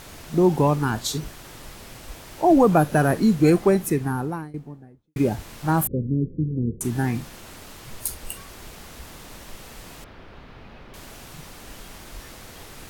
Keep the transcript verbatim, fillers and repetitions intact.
n'oge ọ na-achị. O webatara igwe ekwentị n'ala anyị bụ Naịjirịa n'afọ nineteen ninety-nine.